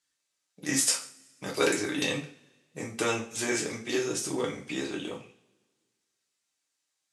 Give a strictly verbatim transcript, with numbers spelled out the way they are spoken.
Listo, me parece bien. Entonces, ¿empiezas tú o empiezo yo?